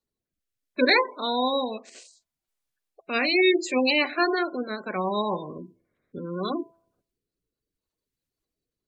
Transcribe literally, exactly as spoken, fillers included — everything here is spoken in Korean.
그래? 어, 과일 중에 하나구나, 그럼. 어?